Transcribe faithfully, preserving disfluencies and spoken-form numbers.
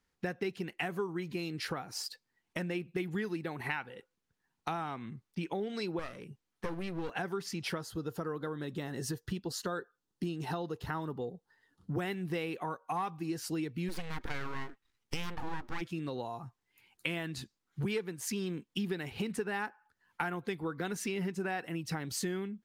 that they can ever regain trust, and they they really don't have it. Um, the only way that we will ever see trust with the federal government again is if people start being held accountable when they are obviously abusing their power and or breaking the law. And we haven't seen even a hint of that. I don't think we're going to see a hint of that anytime soon.